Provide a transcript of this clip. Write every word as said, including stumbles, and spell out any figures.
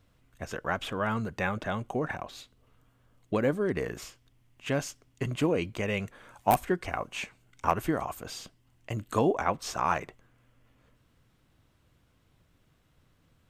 as it wraps around the downtown courthouse. Whatever it is, just enjoy getting off your couch, out of your office, and go outside.